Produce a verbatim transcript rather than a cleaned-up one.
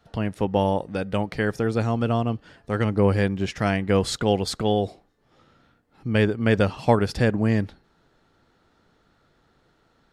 playing football that don't care if there's a helmet on them. They're going to go ahead and just try and go skull to skull. May the, may the hardest head win.